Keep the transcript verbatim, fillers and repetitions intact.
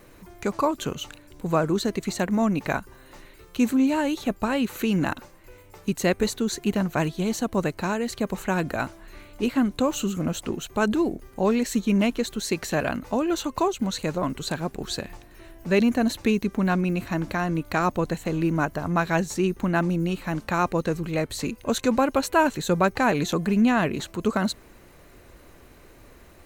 και ο Κότσος που βαρούσε τη φυσαρμόνικα και η δουλειά είχε πάει φίνα. Οι τσέπες τους ήταν βαριές από δεκάρες και από φράγκα. Είχαν τόσους γνωστούς παντού. Όλες οι γυναίκες τους ήξεραν, όλος ο κόσμος σχεδόν τους αγαπούσε. Δεν ήταν σπίτι που να μην είχαν κάνει κάποτε θελήματα, μαγαζί που να μην είχαν κάποτε δουλέψει. Ως και ο Μπαρπαστάθης, ο Μπακάλης, ο Γκρινιάρης που του είχαν